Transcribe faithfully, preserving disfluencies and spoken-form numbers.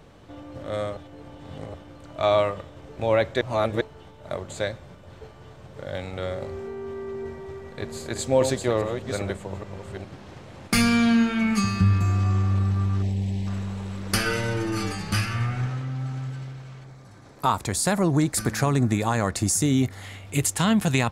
uh, are more active on it, I would say, and uh, it's it's more secure than before. After several weeks patrolling the I R T C, it's time for the